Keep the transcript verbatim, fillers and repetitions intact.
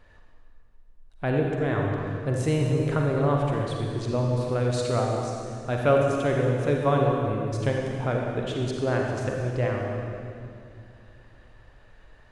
I looked round, and seeing him coming after us with his long, slow strides, I felt her struggling so violently in the strength of hope that she was glad to set me down.